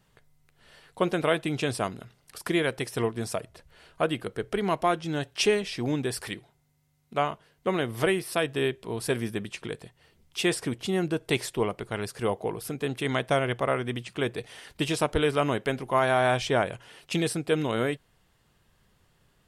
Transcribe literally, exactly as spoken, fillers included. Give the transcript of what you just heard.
Content writing ce înseamnă? Scrierea textelor din site. Adică pe prima pagină ce și unde scriu. Da? Dom'le, vrei site de uh, service de biciclete. Ce scriu? Cine îmi dă textul ăla pe care îl scriu acolo? Suntem cei mai tari în reparare de biciclete. De ce să apelezi la noi? Pentru că aia, aia și aia. Cine suntem noi?